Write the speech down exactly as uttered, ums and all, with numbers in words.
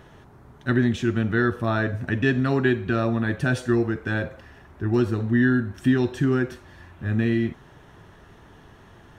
everything should have been verified. I did noted uh, when I test drove it that there was a weird feel to it, and they